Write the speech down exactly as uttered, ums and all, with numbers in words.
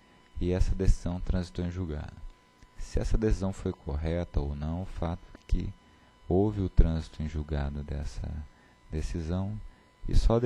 e essa decisão transitou em julgado. Se essa decisão foi correta ou não, o fato é que houve o trânsito em julgado dessa decisão e só